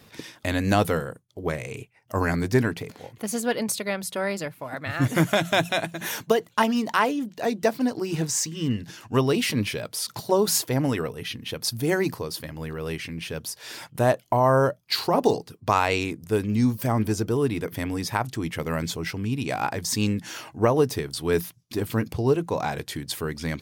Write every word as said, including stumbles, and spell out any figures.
and another way around the dinner table. This is what Instagram stories are for, Matt. But I mean, I I definitely have seen relationships, close family relationships, very close family relationships that are troubled by the newfound visibility that families have to each other on social media. I've seen relatives with different political attitudes, for example,